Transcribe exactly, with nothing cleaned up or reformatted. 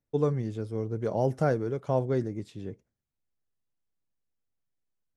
Bulamayacağız orada, bir altı ay böyle kavgayla geçecek.